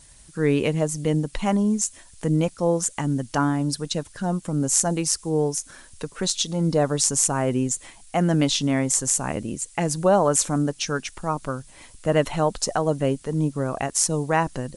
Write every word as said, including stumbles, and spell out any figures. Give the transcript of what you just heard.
It has been the pennies, the nickels, and the dimes which have come from the Sunday schools, the Christian Endeavor societies, and the missionary societies, as well as from the church proper, that have helped to elevate the Negro at so rapid